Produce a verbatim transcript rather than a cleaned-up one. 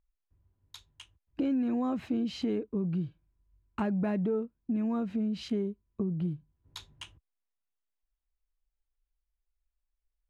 Kí ni wọ́n fi ń ṣe ògì? Àgbàdo ni wọ́n fi ń ṣe ògì.